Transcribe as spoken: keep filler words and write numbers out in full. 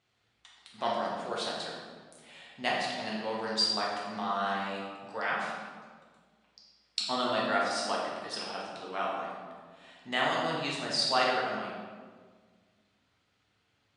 bumper on the force sensor. Next, I'm going to go over and select my graph. Although my graph is selected because it'll have the blue outline. Now I'm going to use my slider on my